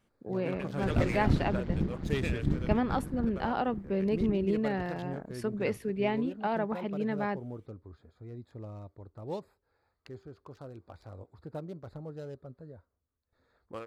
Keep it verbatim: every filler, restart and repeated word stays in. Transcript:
وما بترجعش ابدا. Sì, sì. كمان اصلا اقرب نجم Mire, mire, para empezar, señor, لينا eh, ثقب Gutiérrez, اسود، el يعني gobierno اقرب central واحد لينا parece dar بعد. por muerto el proceso. Ya ha dicho la portavoz que eso es cosa del pasado. ¿Usted también? ¿Pasamos ya de pantalla? Bueno,